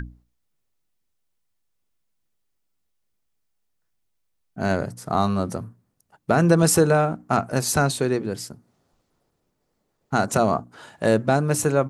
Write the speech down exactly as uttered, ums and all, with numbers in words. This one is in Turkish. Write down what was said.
Evet, anladım. Ben de mesela ha, e, sen söyleyebilirsin. Ha, tamam. Ee, ben mesela